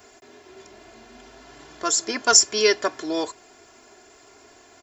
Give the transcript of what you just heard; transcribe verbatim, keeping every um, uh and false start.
поспи поспи это плохо